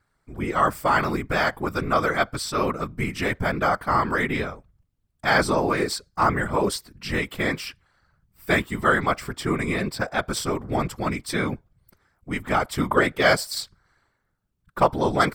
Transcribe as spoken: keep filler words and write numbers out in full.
We are finally back with another episode of B J Penn dot com Radio. As always, I'm your host, Jay Kinch. Thank you very much for tuning in to episode one twenty-two. We've got two great guests, a couple of lengthy